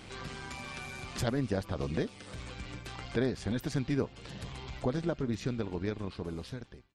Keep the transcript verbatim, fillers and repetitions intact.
¿Saben ya hasta dónde? Tres. En este sentido, ¿cuál es la previsión del Gobierno sobre los ERTE?